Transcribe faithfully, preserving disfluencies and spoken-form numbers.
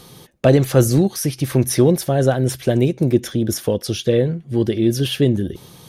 Bei dem Versuch, sich die Funktionsweise eines Planetengetriebes vorzustellen, wurde Ilse schwindelig.